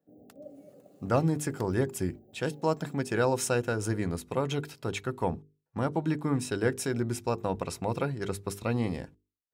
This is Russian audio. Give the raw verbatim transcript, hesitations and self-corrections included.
Данный цикл лекций – часть платных материалов сайта зе винус проджект точка ком. Мы опубликуем все лекции для бесплатного просмотра и распространения.